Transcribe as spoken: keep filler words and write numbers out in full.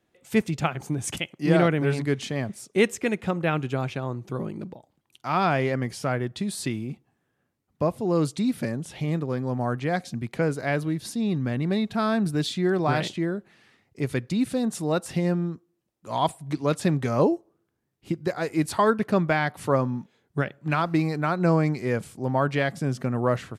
fifty times in this game. Yeah, you know what I mean? There's a good chance. It's going to come down to Josh Allen throwing the ball. I am excited to see Buffalo's defense handling Lamar Jackson because, as we've seen many, many times this year, last right. year, if a defense lets him off, lets him go, he, it's hard to come back from right not being, not knowing if Lamar Jackson is going to rush for